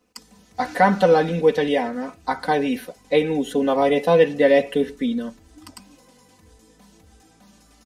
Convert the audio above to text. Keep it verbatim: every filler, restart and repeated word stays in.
Accanto alla lingua italiana, a Carif è in uso una varietà del dialetto irpino.